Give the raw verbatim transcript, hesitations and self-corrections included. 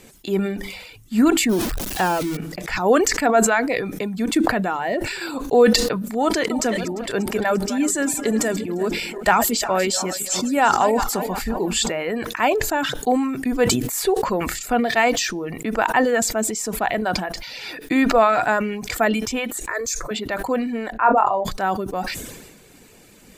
im YouTube-Account, ähm, kann man sagen, im, im YouTube-Kanal und wurde interviewt. Und genau dieses Interview darf ich euch jetzt hier auch zur Verfügung stellen, einfach um über die Zukunft von Reitschulen, über alles das, was sich so verändert hat, über ähm, Qualitätsansprüche der Kunden, aber auch darüber,